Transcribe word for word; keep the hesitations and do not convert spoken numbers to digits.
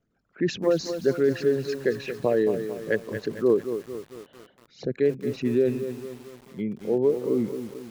Christmas decorations catch fire at Orchard Road. Second incident in over a week.